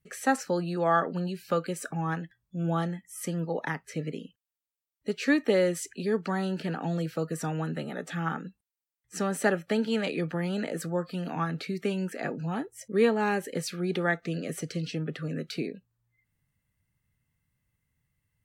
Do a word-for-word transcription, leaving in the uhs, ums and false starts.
successful you are when you focus on one single activity. The truth is, your brain can only focus on one thing at a time. So instead of thinking that your brain is working on two things at once, realize it's redirecting its attention between the two.